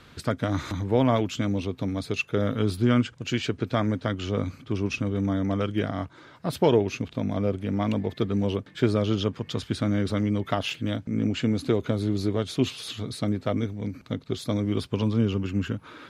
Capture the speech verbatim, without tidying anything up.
Jest taka wola ucznia, może tą maseczkę zdjąć. Oczywiście pytamy także, którzy uczniowie mają alergię, a, a sporo uczniów tą alergię ma, no bo wtedy może się zdarzyć, że podczas pisania egzaminu kaszlnie. Nie musimy z tej okazji wzywać służb sanitarnych, bo tak też stanowi rozporządzenie, żebyśmy się